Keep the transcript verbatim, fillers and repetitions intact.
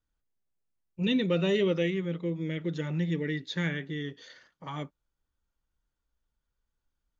नहीं नहीं, बताइए बताइए, मेरे को मेरे को जानने की बड़ी इच्छा है कि आप।